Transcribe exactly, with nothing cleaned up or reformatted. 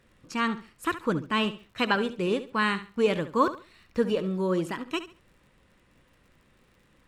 trang, sát khuẩn tay, khai báo y tế qua quy rờ code, thực hiện ngồi giãn cách